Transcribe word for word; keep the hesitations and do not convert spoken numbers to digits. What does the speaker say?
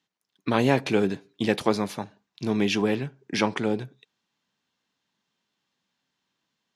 Marié à Claude, il a trois enfants, nommés Joël, Jean-Claude